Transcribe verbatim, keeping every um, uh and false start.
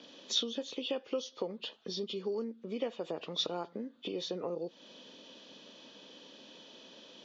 Zusätzlicher Pluspunkt sind die hohen Wiederverwertungsraten, die es in Europa